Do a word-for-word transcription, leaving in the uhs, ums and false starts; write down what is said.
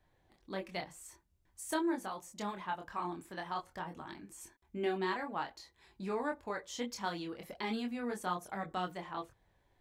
like this. Some results don't have a column for the health guidelines. No matter what, your report should tell you if any of your results are above the health